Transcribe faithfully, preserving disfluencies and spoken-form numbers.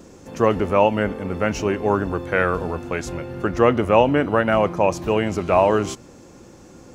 drug development, and eventually organ repair or replacement. For drug development, right now it costs billions of dollars.